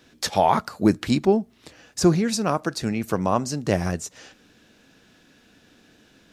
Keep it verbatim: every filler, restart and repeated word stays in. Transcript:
talk with people. So here's an opportunity for moms and dads